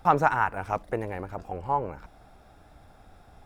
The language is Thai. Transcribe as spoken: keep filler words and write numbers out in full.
ความสะอาดนะครับเป็นยังไงบ้างครับของห้องนะครับ